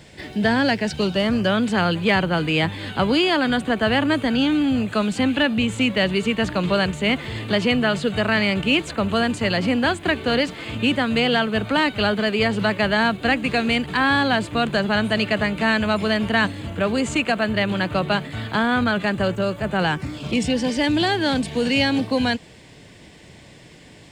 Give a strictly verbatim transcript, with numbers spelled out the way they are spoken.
de la que escoltem doncs, al llarg del dia. Avui a la nostra taverna tenim, com sempre, visites, visites com poden ser la gent del Subterranean Kids, com poden ser la gent dels Tractores i també l'Albert Pla, que l'altre dia es va quedar pràcticament a les portes. Vàrem tenir que tancar, no va poder entrar, però avui sí que prendrem una copa amb el cantautor català. I si us sembla, doncs podríem començar